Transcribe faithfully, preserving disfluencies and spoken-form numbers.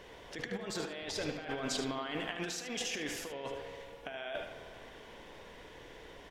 The good ones are theirs and the bad ones are mine, and the same is true for